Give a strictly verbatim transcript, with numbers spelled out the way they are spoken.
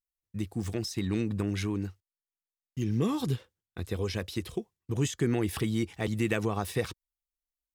découvrant ses longues dents jaunes. « Ils mordent ?» interrogea Pietro, brusquement effrayé à l'idée d'avoir affaire